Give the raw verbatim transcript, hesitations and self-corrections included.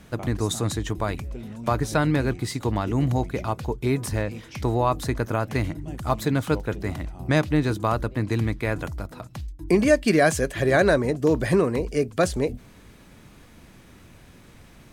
अपने दोस्तों से छुपाई। पाकिस्तान में अगर किसी को मालूम हो कि आपको एड्स है तो वो आपसे कतराते हैं, आपसे नफरत करते हैं। मैं अपने जज्बात अपने दिल में कैद रखता था। इंडिया की रियासत हरियाणा में दो बहनों ने एक बस में